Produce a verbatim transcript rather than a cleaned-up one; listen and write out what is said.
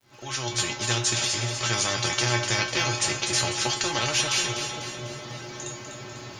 Aujourd'hui, Identifié présente un caractère érotique et son fortement recherché.